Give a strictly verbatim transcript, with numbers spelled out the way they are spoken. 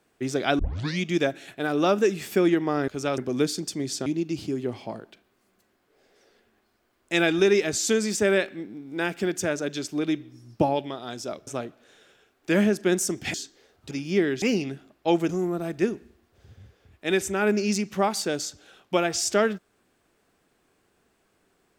He's like, I love you do that. And I love that you fill your mind. Because I was like, but listen to me, son. You need to heal your heart. And I literally, as soon as he said it, Nat can attest, I just literally bawled my eyes out. It's like, there has been some pain to the years pain over doing what I do. And it's not an easy process, but I started